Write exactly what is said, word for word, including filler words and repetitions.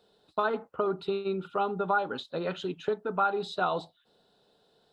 spike protein from the virus. They actually trick the body's cells